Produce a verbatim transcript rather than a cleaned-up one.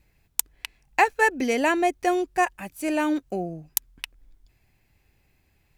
Eƒe bli la mete ŋu ka ati la ŋu o.